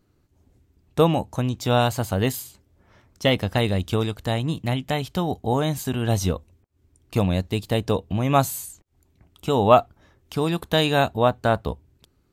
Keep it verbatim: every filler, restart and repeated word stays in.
どうもこんにちは、笹です。ジャイカ 海外協力隊になりたい人を応援するラジオ、今日もやっていきたいと思います。今日は協力隊が終わった後、